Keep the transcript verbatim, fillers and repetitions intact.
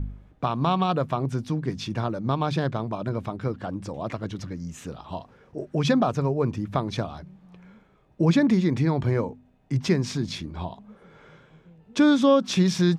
把妈妈的房子租给其他人，妈妈现在想把那个房客赶走啊，大概就这个意思了哈。我我先把这个问题放下来，我先提醒听众朋友一件事情哈，就是说其实